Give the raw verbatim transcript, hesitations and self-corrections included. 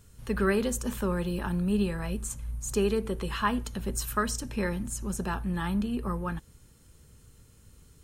The greatest authority on meteorites stated that the height of its first appearance was about ninety or one hundred